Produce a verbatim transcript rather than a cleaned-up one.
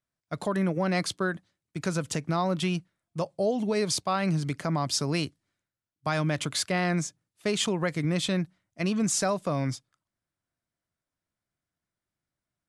According to one expert, because of technology, the old way of spying has become obsolete. Biometric scans, facial recognition, and even cell phones